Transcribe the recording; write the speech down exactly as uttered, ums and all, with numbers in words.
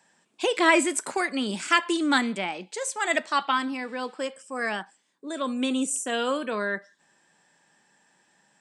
Hey guys, it's Courtney. Happy Monday. Just wanted to pop on here real quick for a little mini-sode or